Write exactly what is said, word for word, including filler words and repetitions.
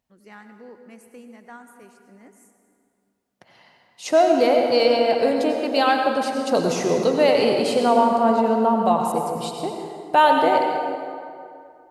Yani bu mesleği neden seçtiniz? Şöyle, eee, öncelikle bir arkadaşım çalışıyordu ve, eee, işin avantajlarından bahsetmişti. Ben de